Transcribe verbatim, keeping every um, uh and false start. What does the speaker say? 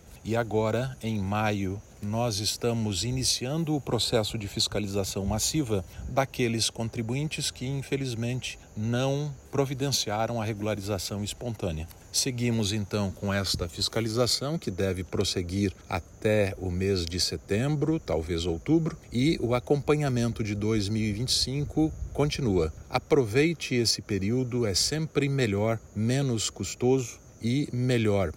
E agora, em maio, nós estamos iniciando o processo de fiscalização massiva daqueles contribuintes que, infelizmente, não providenciaram a regularização espontânea. Seguimos, então, com esta fiscalização, que deve prosseguir até o mês de setembro, talvez outubro, e o acompanhamento de dois mil e vinte e cinco continua. Aproveite esse período, é sempre melhor, menos custoso e melhor